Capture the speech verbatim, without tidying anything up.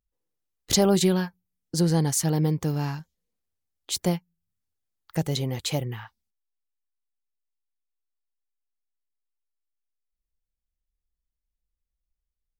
Přeložila Zuzana Selementová, čte Kateřina Černá.